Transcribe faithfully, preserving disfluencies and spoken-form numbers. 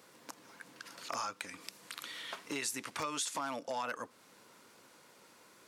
Uh, okay. Is the proposed final audit report